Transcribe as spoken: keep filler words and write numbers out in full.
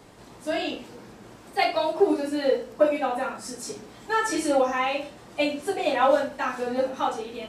所以在公库就是会遇到这样的事情。那其实我还，哎，这边也要问大哥，就是很好奇一点，